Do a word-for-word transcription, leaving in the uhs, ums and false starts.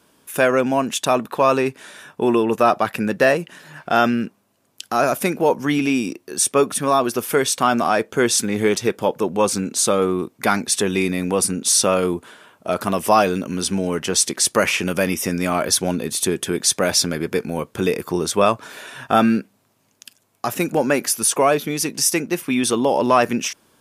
Pharaoh Monch, Talib Kweli, all, all of that back in the day. Um, I, I think what really spoke to me, that was the first time that I personally heard hip-hop that wasn't so gangster-leaning, wasn't so uh, kind of violent, and was more just expression of anything the artist wanted to, to express, and maybe a bit more political as well. Um, I think what makes the Scribes music distinctive, we use a lot of live instruments.